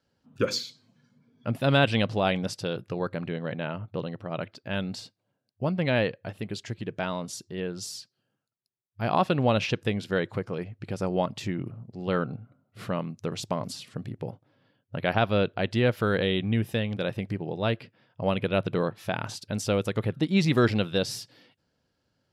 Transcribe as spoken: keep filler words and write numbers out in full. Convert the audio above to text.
Yes. I'm imagining applying this to the work I'm doing right now, building a product. And one thing I, I think is tricky to balance is I often want to ship things very quickly because I want to learn from the response from people. Like I have an idea for a new thing that I think people will like. I want to get it out the door fast. And so it's like, okay, the easy version of this